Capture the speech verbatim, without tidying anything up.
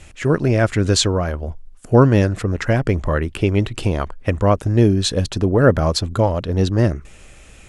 Shortly after this arrival, four men from the trapping party came into camp and brought the news as to the whereabouts of Gaunt and his men.